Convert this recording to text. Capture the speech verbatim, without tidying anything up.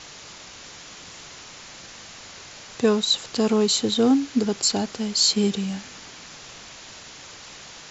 пес второй сезон двадцатая серия